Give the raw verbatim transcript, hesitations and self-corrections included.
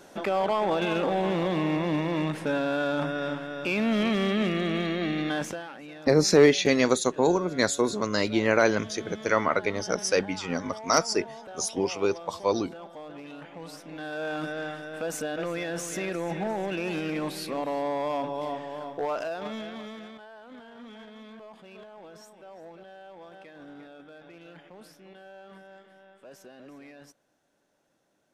Это совещание высокого уровня, созванное Генеральным секретарем Организации Объединенных Наций, заслуживает похвалы.